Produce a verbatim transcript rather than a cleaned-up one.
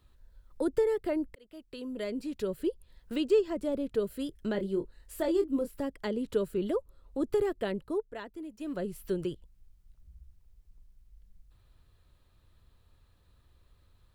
Uttarakhand cricket team Ranji trophy, Vijay Hazare trophy మరియు సయ్యద్ ముస్తాక్ అలీ ట్రోఫీల్లో ఉత్తరాఖండ్కు ప్రాతినిధ్యం వహిస్తుంది.